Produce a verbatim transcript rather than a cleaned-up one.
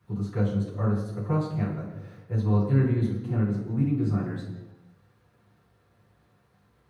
discussions to artists across Canada, as well as interviews with Canada's leading designers.